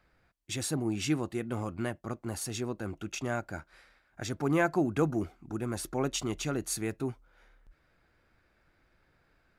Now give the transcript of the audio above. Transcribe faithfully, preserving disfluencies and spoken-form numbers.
Že se můj život jednoho dne protne se životem tučňáka a že po nějakou dobu budeme společně čelit světu,